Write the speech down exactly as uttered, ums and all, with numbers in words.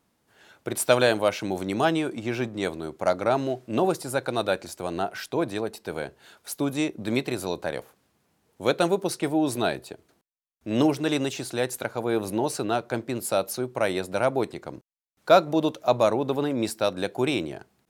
Представляем вашему вниманию ежедневную программу «Новости законодательства» на «Что делать ТВ». В студии Дмитрий Золотарев. В этом выпуске вы узнаете, нужно ли начислять страховые взносы на компенсацию проезда работникам, как будут оборудованы места для курения,